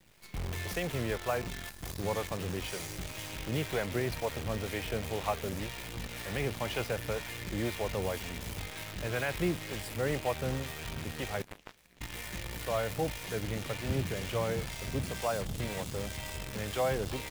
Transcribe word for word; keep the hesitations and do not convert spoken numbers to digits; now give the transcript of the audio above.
The same can be applied to water conservation. We need to embrace water conservation wholeheartedly and make a conscious effort to use water wisely. As an athlete, it's very important to keep hydrated. So I hope that we can continue to enjoy a good supply of clean water and enjoy a good